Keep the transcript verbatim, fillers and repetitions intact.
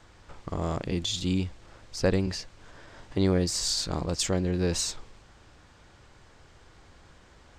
uh, H D settings. Anyways, uh, let's render this.